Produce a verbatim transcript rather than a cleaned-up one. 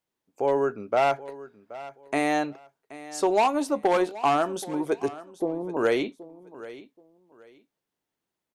forward and back, and so long as the boy's arms move at the same rate,